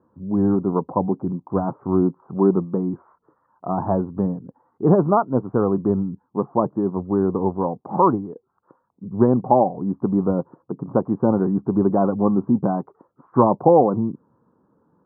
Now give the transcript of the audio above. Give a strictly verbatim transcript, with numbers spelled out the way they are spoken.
where the Republican grassroots, where the base uh, has been. It has not necessarily been reflective of where the overall party is. Rand Paul used to be the, the Kentucky senator, used to be the guy that won the C PAC straw poll, and he